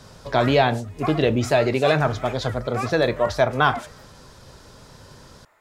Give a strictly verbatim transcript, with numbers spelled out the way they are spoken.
kalian. Itu tidak bisa, jadi kalian harus pakai software terpisah dari Corsair. Nah,